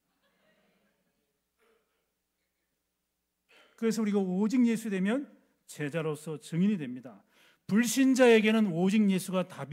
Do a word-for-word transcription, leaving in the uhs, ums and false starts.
그래서 우리가 오직 예수 되면 제자로서 증인이 됩니다. 불신자에게는 오직 예수가 답이